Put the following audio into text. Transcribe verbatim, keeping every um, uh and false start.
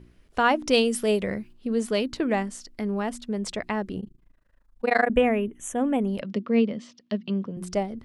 Five days later he was laid to rest in Westminster Abbey, where are buried so many of the greatest of England's dead.